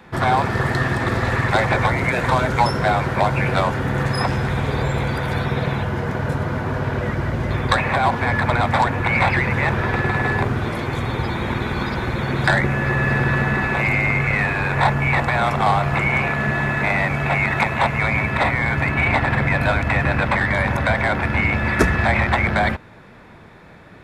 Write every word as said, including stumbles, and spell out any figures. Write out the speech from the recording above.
Northbound. Alright, that's why you get five northbound. Watch yourself. We're southbound coming out towards D Street again. Alright. He is eastbound on D, and he's continuing to the east. There's going to be another dead end up here, guys. Back out to D. Actually, take it back.